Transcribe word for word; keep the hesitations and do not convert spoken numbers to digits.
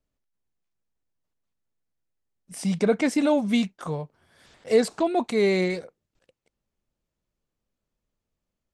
Sí, creo que sí lo ubico. Es como que